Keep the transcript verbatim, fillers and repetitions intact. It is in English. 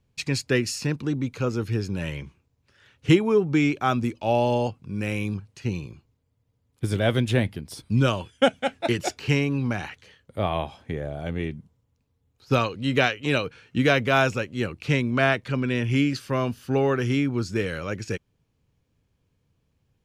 Michigan State simply because of his name. He will be on the all-name team. Is it Evan Jenkins? No, it's King Mack. Oh, yeah, I mean. So you got, you know, you got guys like, you know, King Mack coming in. He's from Florida. He was there. Like I said,